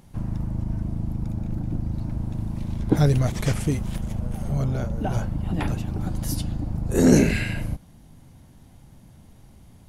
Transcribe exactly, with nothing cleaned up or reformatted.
هذه ما تكفي ولا لا؟ لا هذه عشان هذا تسجيل.